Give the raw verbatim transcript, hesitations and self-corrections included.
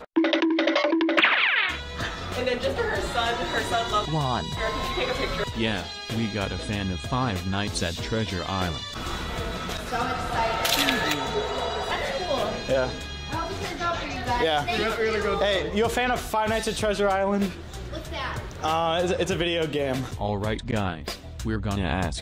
And then just for her son, her son loves Juan. Can you take a picture? Yeah, we got a fan of Five Nights at Treasure Island. So excited. That's cool. Yeah. I hope this turns out for you guys. Yeah. We're gonna go. Hey, you a fan of Five Nights at Treasure Island? What's that? Uh, it's, it's a video game. Alright guys, we're gonna ask